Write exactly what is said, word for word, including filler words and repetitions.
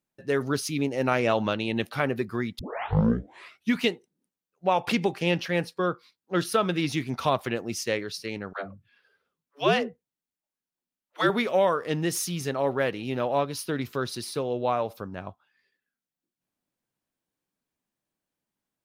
they're receiving N I L money and have kind of agreed to. You can, while people can transfer, or some of these you can confidently say are staying around. What, where we are in this season already, you know, August thirty-first is still a while from now.